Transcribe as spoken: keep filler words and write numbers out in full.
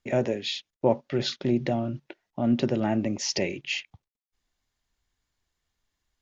The others walked briskly down onto the landing stage.